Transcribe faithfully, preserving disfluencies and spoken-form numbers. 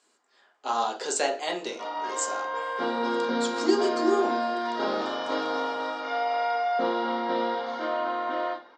Because uh, that ending is uh, it's really gloom.